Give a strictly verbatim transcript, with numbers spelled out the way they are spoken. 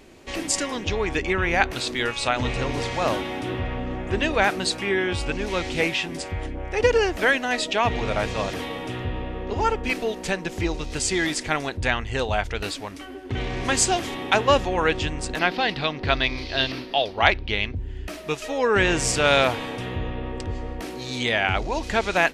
you can still enjoy the eerie atmosphere of Silent Hill as well. The new atmospheres, the new locations, they did a very nice job with it, I thought. A lot of people tend to feel that the series kind of went downhill after this one. Myself, I love Origins, and I find Homecoming an alright game, but four is, uh... yeah, we'll cover that